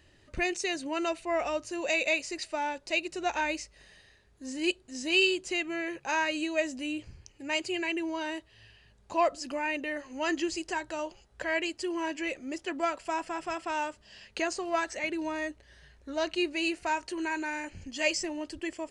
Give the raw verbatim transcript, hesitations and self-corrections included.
Princess one oh four oh two eight eight six five, Take It to the Ice, Z, Z Tibber I U S D, nineteen ninety-one, Corpse Grinder, One Juicy Taco, Curdy two hundred, Mister Buck five five five five, Kessel Rocks eighty-one, Lucky V five two nine nine, Jason one two three four